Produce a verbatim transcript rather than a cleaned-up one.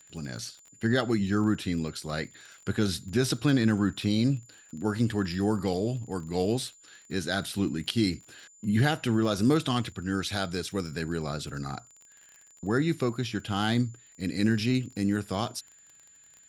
discipline is. Figure out what your routine looks like, because discipline in a routine, working towards your goal or goals, is absolutely key. You have to realize, and most entrepreneurs have this, whether they realize it or not. Where you focus your time and energy and your thoughts,